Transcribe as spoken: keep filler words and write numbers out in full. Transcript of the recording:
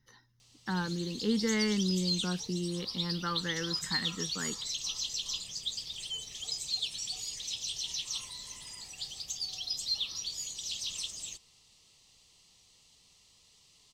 uh, meeting A J and meeting Buffy and Velvet, it was kind of just like,